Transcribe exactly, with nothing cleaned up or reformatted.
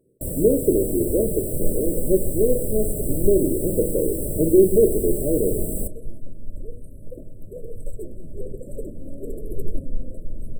National Geographic Channel has broadcast many episodes under multiple titles.